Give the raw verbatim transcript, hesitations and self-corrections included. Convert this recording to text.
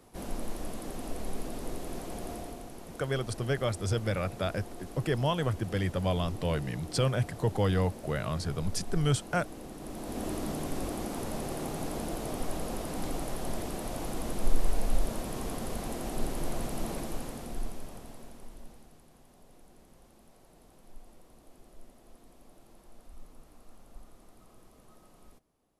Vielä tuosta Vegasta sen verran, että et, et, okei, maalivahtipeli tavallaan toimii, mutta se on ehkä koko joukkueen ansiota, mutta sitten myös ä-